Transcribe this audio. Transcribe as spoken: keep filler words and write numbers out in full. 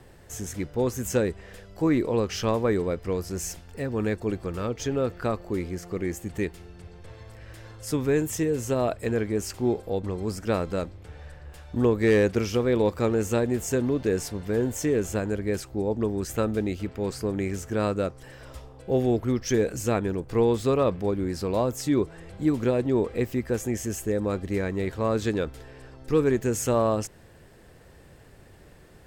financijski podsticaj koji olakšavaju ovaj proces. Evo nekoliko načina kako ih iskoristiti. Subvencije za energetsku obnovu zgrada. Mnoge države i lokalne zajednice nude subvencije za energetsku obnovu stambenih i poslovnih zgrada. Ovo uključuje zamjenu prozora, bolju izolaciju i ugradnju efikasnih sistema grijanja i hlađenja. Provjerite sa